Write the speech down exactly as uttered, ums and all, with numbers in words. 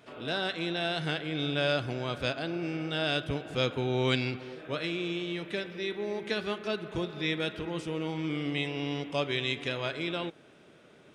لا إله إلا هو فأنى تؤفكون وإن يكذبوك فقد كذبت رسل من قبلك وإلى